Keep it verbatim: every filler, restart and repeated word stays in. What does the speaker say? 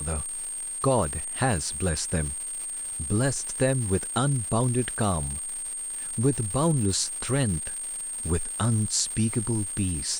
God has blessed them, blessed them with unbounded calm, with boundless strength, with unspeakable peace.